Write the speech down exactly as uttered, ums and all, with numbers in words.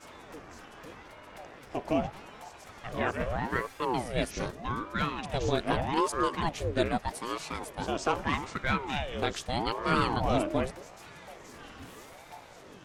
Такой подписник очень далек от совершенства. Так что иногда я могу использовать